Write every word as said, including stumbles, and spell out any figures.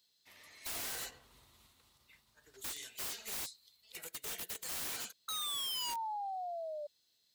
Ada bosnya yang hilang, guys. Tiba-tiba ada